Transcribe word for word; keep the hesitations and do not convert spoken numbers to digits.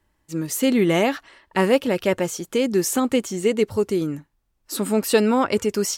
cellulaire avec la capacité de synthétiser des protéines. Son fonctionnement était aussi